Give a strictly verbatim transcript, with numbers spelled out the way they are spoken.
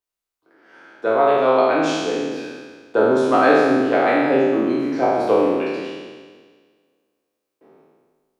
Da war der Glaube anstrengend. Da musste man alles Mögliche einhalten und irgendwie klappt es doch nicht so richtig.